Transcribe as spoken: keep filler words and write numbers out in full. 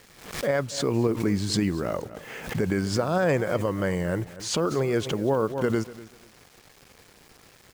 Absolutely zero. The design of a man certainly is to work that is